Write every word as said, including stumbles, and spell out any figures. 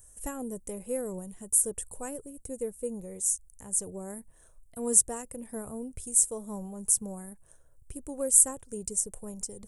found that their heroine had slipped quietly through their fingers, as it were, and was back in her own peaceful home once more, people were sadly disappointed.